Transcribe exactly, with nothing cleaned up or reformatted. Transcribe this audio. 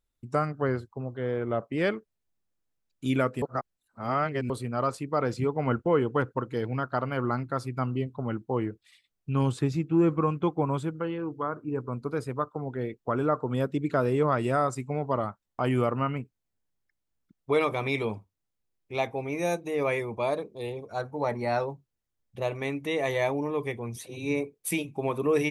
quitan pues como que la piel y la tienen ah, que cocinar así parecido como el pollo, pues porque es una carne blanca así también como el pollo. No sé si tú de pronto conoces Valledupar y de pronto te sepas como que cuál es la comida típica de ellos allá, así como para ayudarme a mí. Bueno, Camilo, la comida de Valledupar es algo variado. Realmente allá uno lo que consigue, sí, como tú lo dijiste,